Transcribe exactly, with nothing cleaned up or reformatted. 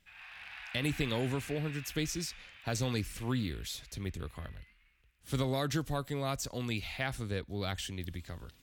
Anything over four hundred spaces has only three years to meet the requirement. For the larger parking lots, only half of it will actually need to be covered.